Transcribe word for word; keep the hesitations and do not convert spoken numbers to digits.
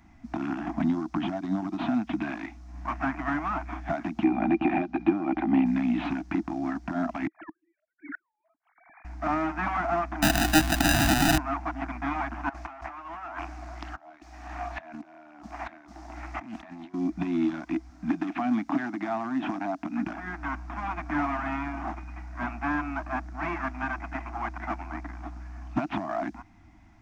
uh, when you were presiding over the Senate today. Well, thank you very much. I think you, I think you had to do it. I mean, these uh, people were apparently... Uh, they were out to... I don't know what you can do except uh, draw the line. Right. And, uh, uh, and you, the, uh, did they finally clear the galleries? What happened? They cleared uh, two of the galleries, and then uh, readmitted the people who were troublemakers. That's all right.